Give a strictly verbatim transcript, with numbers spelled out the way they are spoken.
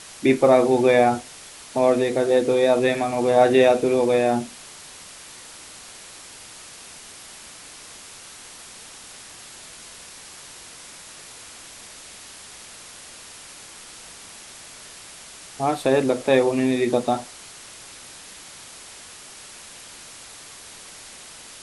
B पराग हो गया। और देखा जाए तो यार रहमान हो गया, अजय आतुर हो गया। हाँ शायद लगता है उन्होंने लिखा था।